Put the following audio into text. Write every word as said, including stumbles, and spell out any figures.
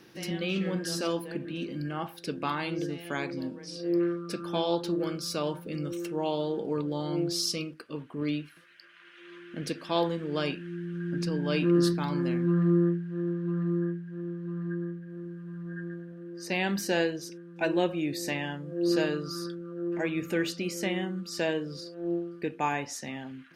To name oneself could be enough to bind the fragments, to call to oneself in the thrall or long sink of grief, and to call in light until light is found there. Sam says, I love you, Sam, says, are you thirsty, Sam, says, goodbye, Sam.